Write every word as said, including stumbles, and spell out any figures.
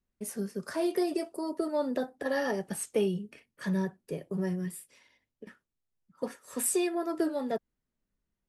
そうそう、海外旅行部門だったら、やっぱスペインかなって思います。ほ、欲しいもの部門だ